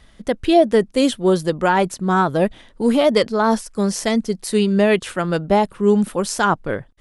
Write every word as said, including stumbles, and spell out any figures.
It appeared that this was the bride's mother, who had at last consented to emerge from a back room for supper.